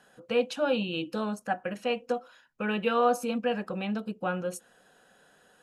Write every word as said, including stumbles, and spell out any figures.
techo y todo está perfecto, pero yo siempre recomiendo que cuando